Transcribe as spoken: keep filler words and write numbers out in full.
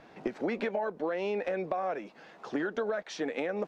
If we give our brain and body clear direction and the